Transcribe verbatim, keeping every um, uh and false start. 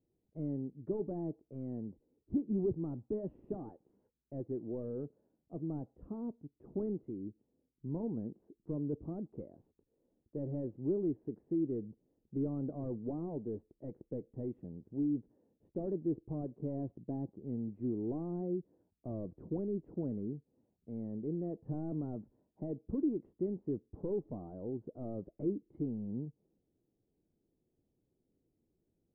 and go back and hit you with my best shots, as it were, of my top twenty moments from the podcast that has really succeeded beyond our wildest expectations. We've started this podcast back in July of twenty twenty, and in that time I've had pretty extensive profiles of eighteen